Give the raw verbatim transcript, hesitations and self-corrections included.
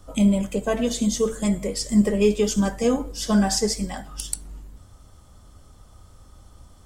en el que varios insurgentes, entre ellos Mateu, son asesinados.